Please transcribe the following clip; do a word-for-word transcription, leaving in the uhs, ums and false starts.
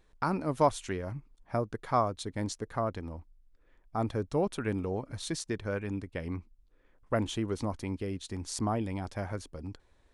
Anne of Austria held the cards against the cardinal, and her daughter-in-law assisted her in the game when she was not engaged in smiling at her husband.